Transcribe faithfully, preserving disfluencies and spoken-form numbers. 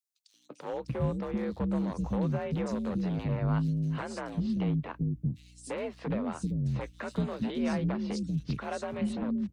東京ということも好材料と陣営は判断していた。レースではせっかくの ジーアイ だし、力試しの